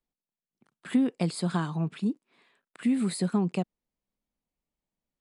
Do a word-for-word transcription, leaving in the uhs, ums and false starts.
Plus elle sera remplie, plus vous serez en capacité